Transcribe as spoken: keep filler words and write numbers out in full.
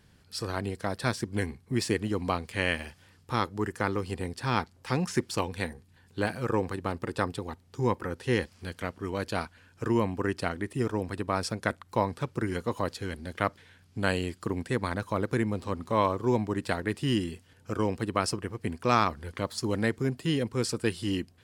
สถานีกาชาดสิบเอ็ดวิเศษนิยมบางแคภาคบริการโลหิตแห่งชาติทั้งสิบสองแห่งและโรงพยาบาลประจำจังหวัดทั่วประเทศนะครับหรือว่าจะร่วมบริจาคได้ที่โรงพยาบาลสังกัดกองทัพเรือก็ขอเชิญนะครับในกรุงเทพมหานครและปริมณฑลก็ร่วมบริจาคได้ที่โรงพยาบาลสมเด็จพระปิ่นเกล้านะครับส่วนในพื้นที่อำเภอสัตหีบ